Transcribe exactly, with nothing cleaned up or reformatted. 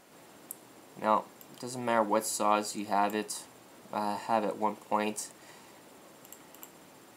Now, it doesn't matter what saws you have it. I have at one point.